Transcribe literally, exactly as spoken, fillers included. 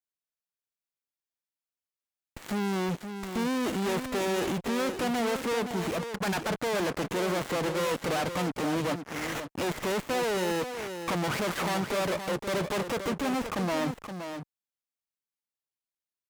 Sí, sí, y este, y tú qué negocio, bueno, aparte de lo que quieres hacer de crear contenido, este, esto de como headhunter, eh, pero ¿por qué tú tienes como, como